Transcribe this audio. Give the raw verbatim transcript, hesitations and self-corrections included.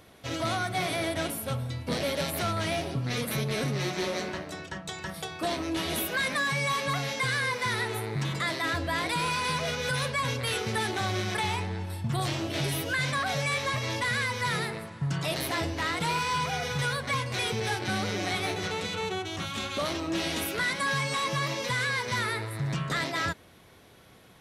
Poderoso, poderoso es el Señor mi Dios. Con mis manos levantadas alabaré tu bendito nombre. Con mis manos levantadas exaltaré tu bendito nombre. Con mis manos